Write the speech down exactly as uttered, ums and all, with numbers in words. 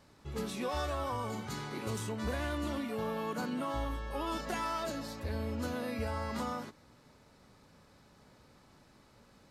Pues lloro y los hombres no lloran, no. Otra vez él me llama.